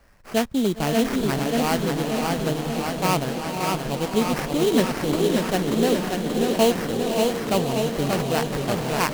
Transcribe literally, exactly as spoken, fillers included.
Certainly by this time my guard was his father, probably the schooner, schooner, and note, and note, also, someone had been trapped, attacked,